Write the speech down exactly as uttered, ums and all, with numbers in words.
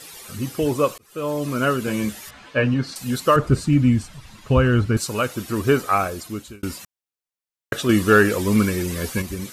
He pulls up the film and everything, and, and you you start to see these players they selected through his eyes, which is actually very illuminating, I think. And